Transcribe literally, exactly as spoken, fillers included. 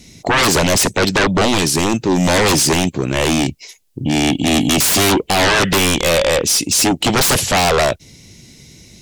coisa, né? Você pode dar o bom exemplo, o mau exemplo, né? E, e, e, e se a ordem, é, é, se, se o que você fala